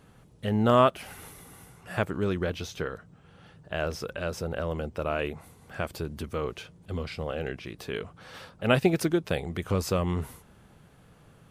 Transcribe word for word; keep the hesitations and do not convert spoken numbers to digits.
and not have it really register as as an element that I have to devote emotional energy to. And I think it's a good thing because um,